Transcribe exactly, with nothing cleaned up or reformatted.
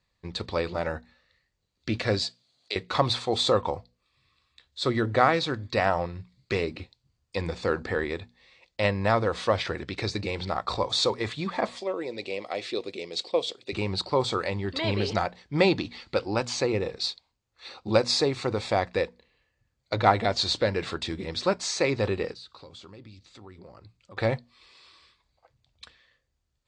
to play Leonard because it comes full circle. So your guys are down big in the third period, and now they're frustrated because the game's not close. So if you have Fleury in the game, I feel the game is closer. The game is closer, and your team maybe. is not. Maybe, but let's say it is. Let's say for the fact that a guy got suspended for two games. Let's say that it is closer, maybe three one, okay?